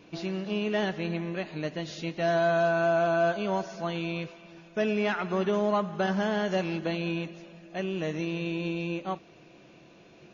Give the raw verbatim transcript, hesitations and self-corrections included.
إيلافهم رحلة الشتاء والصيف فليعبدوا رب هذا البيت الذي